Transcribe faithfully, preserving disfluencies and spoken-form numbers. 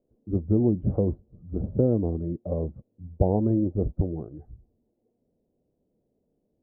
the village hosts the ceremony of bombing the thorn.